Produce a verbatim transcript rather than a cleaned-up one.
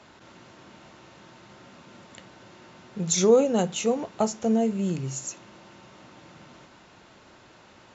джой на чем остановились